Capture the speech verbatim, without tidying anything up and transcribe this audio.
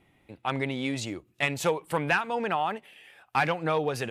I'm going to use you. And so from that moment on, I don't know, was it